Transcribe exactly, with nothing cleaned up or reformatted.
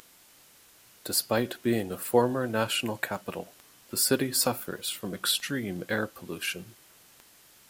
Despite being a former national capital, the city suffers from extreme air pollution.